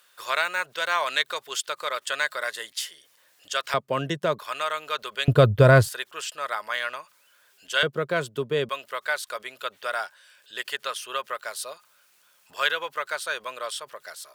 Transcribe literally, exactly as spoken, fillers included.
ଘରାନା ଦ୍ୱାରା ଅନେକ ପୁସ୍ତକ ରଚନା କରାଯାଇଛି, ଯଥା ପଣ୍ଡିତ ଘନରଙ୍ଗ ଦୁବେଙ୍କ ଦ୍ୱାରା ଶ୍ରୀକୃଷ୍ଣ ରାମାୟଣ, ଜୟପ୍ରକାଶ ଦୁବେ ଏବଂ ପ୍ରକାଶ କବିଙ୍କ ଦ୍ୱାରା ଲିଖିତ ସୁରପ୍ରକାଶ, ଭୈରବ ପ୍ରକାଶ ଏବଂ ରସପ୍ରକାଶ ।